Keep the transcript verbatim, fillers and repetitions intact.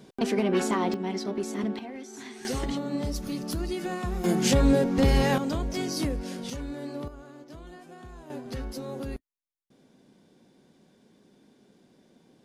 If you're gonna be sad, you might as well be sad in Paris. Dans mon esprit tout divin, je me perds dans tes yeux, je me noie dans la vague de ton regard.